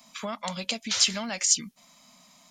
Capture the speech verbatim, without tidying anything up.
points en récapitulant l'action.